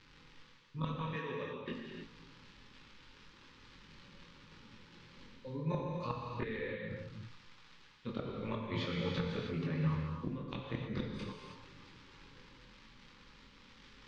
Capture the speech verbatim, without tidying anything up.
馬カフェ動画。馬カフェ。ちょっと馬と一緒にお茶するみたいな。馬カフェどうですか？